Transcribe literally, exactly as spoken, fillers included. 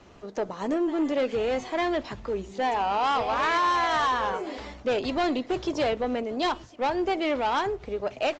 더 많은 분들에게 사랑을 받고 있어요. 와! 네, 이번 리패키지 앨범에는요, Run Devil Run, 그리고 At